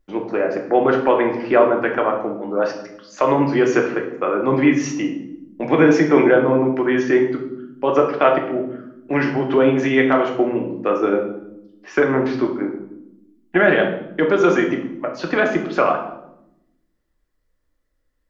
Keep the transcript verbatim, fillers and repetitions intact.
nucleares, tipo, bombas que podem realmente acabar com o mundo. Eu acho que tipo, só não devia ser feito, tá? Não devia existir. Um poder assim tão grande não podia ser que tu podes apertar tipo, uns botões e acabas com o mundo, estás a... Isso é muito estúpido. Imagina, eu penso assim, tipo, se eu tivesse tipo, sei lá,